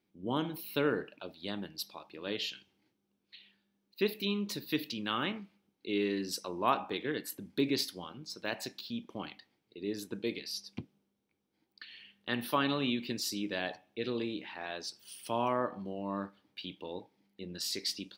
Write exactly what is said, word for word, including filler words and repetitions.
one-third of Yemen's population. fifteen to fifty-nine is a lot bigger. It's the biggest one, so that's a key point. It is the biggest. And finally, you can see that Italy has far more people in the sixty